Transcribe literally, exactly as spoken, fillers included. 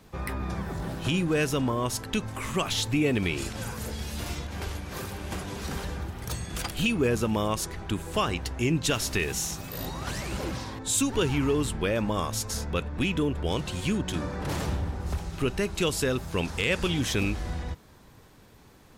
He wears a mask to crush the enemy. He wears a mask to fight injustice. Superheroes wear masks, but we don't want you to. Protect yourself from air pollution